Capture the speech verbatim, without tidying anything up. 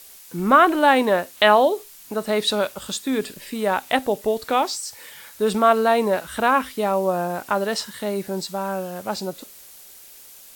Madeleine L. Dat heeft ze gestuurd via Apple Podcasts. Dus Madeleine, graag jouw uh, adresgegevens waar, uh, waar ze naartoe